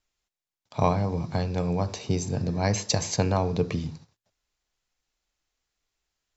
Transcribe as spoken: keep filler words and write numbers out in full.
However, I know what his advice just now would be.